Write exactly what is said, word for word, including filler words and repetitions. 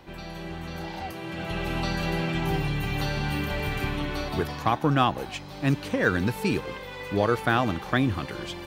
With proper knowledge and care in the field, waterfowl and crane hunters